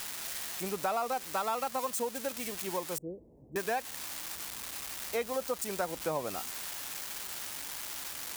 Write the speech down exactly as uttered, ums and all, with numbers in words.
কিন্তু দালালরা দালালরা তখন সৌদিদের কি কি বলতেছে যে দেখ এগুলো তো চিন্তা করতে হবে না,